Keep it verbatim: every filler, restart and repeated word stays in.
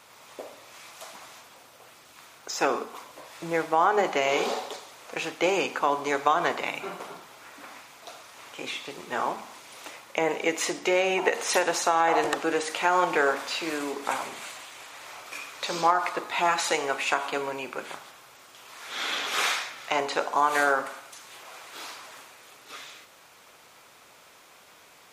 So, Nirvana Day, there's a day called Nirvana Day, in case you didn't know. And it's a day that's set aside in the Buddhist calendar to um, to mark the passing of Shakyamuni Buddha and to honor